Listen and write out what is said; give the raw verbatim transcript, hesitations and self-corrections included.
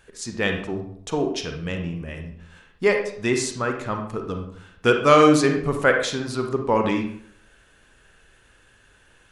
accidental torture many men. Yet this may comfort them, that those imperfections of the body